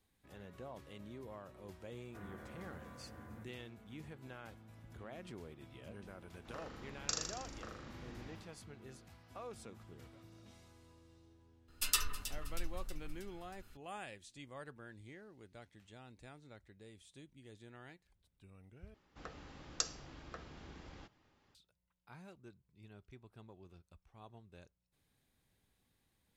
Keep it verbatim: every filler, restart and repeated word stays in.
an adult and you are obeying your parents, then you have not graduated yet. You're not an adult. You're not an adult yet. And the New Testament is oh so clear about that. Hi, everybody. Welcome to New Life Live. Steve Arterburn here with Doctor John Townsend, Doctor Dave Stoop. You guys doing all right? Doing good. I hope that, you know, people come up with a, a problem that